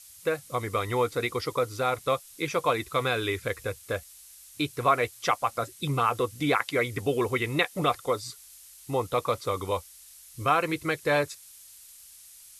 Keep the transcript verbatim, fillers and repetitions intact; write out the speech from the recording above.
amiben a nyolcadikosokat zárta, és a kalitka mellé fektette. Itt van egy csapat az imádott diákjaidból, hogy ne unatkozz, mondta kacagva. Bármit megtehetsz,